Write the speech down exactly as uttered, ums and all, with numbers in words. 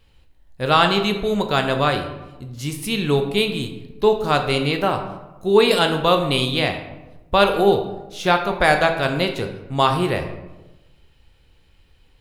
रानी दी भूमका नभाई, जिस्सी लोकें गी धोखा देने दा कोई अनुभव नेईं ऐ पर ओह् शक्क पैदा करने च माहिर ऐ।